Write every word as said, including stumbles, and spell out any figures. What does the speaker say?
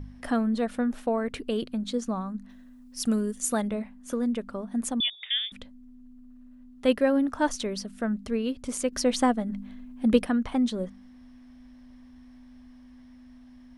Cones are from four to eight inches long, smooth, slender, cylindrical, and somewhat curved. They grow in clusters of from three to six or seven and become pendulous.